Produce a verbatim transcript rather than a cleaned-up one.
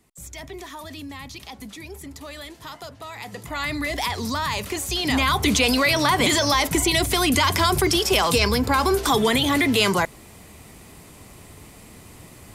Step into holiday magic at the Drinks and Toyland pop-up bar at the Prime Rib at Live Casino. Now through January eleventh. Visit live casino philly dot com for details. Gambling problem? Call one eight hundred gambler.